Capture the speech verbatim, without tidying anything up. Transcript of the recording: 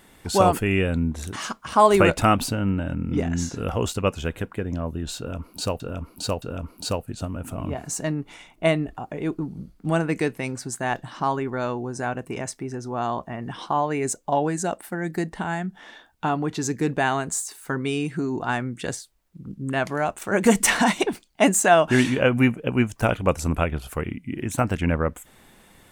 well, selfie and Hollywood, Klay Thompson and yes. a host of others. I kept getting all these uh, self, uh, self, uh, selfies on my phone. Yes, and and it, one of the good things was that Holly Rowe was out at the ESPYs as well, and Holly is always up for a good time, um, which is a good balance for me, who I'm just never up for a good time. And so you, we've we've talked about this on the podcast before. It's not that you're never up.